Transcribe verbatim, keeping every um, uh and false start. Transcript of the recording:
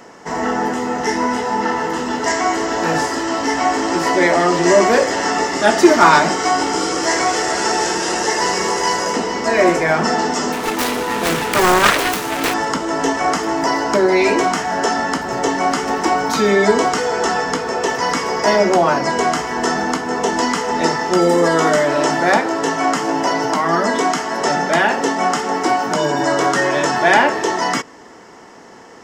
Display arms a little bit, not too high. There you go. And five, three, two, and one. And forward and back. Arms and back. Forward and back.